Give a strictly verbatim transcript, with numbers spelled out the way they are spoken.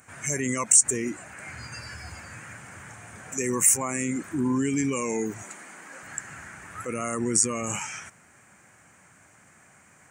heading upstate. They were flying really low, but I was uh,